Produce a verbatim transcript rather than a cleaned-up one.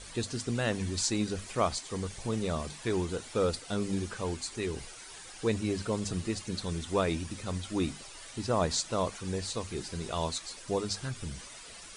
just as the man who receives a thrust from a poignard feels at first only the cold steel. When he has gone some distance on his way, he becomes weak. His eyes start from their sockets and he asks, what has happened?